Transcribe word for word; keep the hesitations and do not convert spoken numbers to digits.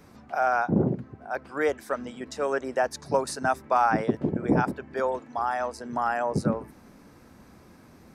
uh, a grid from the utility that's close enough by? Do we have to build miles and miles of